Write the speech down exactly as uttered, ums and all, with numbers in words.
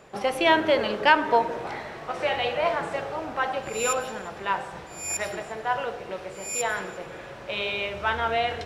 Se hacía antes en el campo. O sea, la idea es hacer todo un patio criollo en la plaza, representar lo que, lo que se hacía antes. Eh, van a ver